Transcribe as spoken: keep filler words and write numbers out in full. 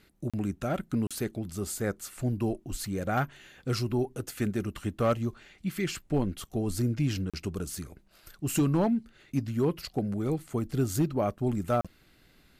O militar, que no século dezassete fundou o Ceará, ajudou a defender o território e fez ponte com os indígenas do Brasil. O seu nome e de outros como ele foi trazido à atualidade